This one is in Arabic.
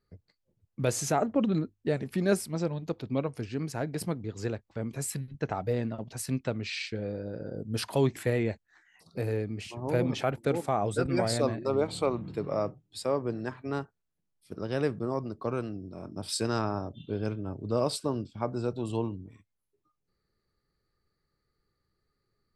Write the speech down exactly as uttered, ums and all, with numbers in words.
بس ساعات برضو يعني في ناس مثلا وانت بتتمرن في الجيم ساعات جسمك بيغزلك، فاهم؟ بتحس ان انت تعبان، او بتحس ان انت مش آه، مش قوي كفايه، آه، ما مش فاهم، هو مش عارف هو ترفع ده اوزان معينه بيحصل ده ال- بيحصل بتبقى بسبب ان احنا في الغالب بنقعد نقارن نفسنا بغيرنا، وده اصلا في حد ذاته ظلم.